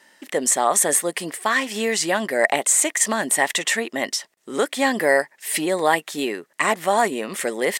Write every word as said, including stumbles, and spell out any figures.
themselves as looking five years younger at six months after treatment. Look younger, feel like you. Add volume for Lift